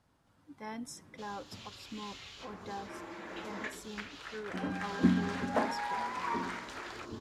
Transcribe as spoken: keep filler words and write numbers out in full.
Dense clouds of smoke or dust can be seen through a powerful atmosphere.